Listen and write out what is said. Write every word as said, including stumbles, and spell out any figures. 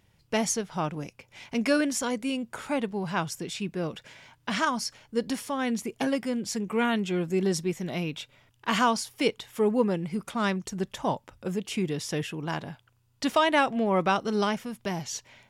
Bess of Hardwick, and go inside the incredible house that she built, a house that defines the elegance and grandeur of the Elizabethan age, a house fit for a woman who climbed to the top of the Tudor social ladder. To find out more about the life of Bess